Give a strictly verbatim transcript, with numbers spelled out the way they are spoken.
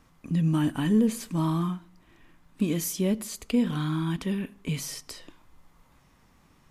Nimm mal alles wahr, wie es jetzt gerade ist.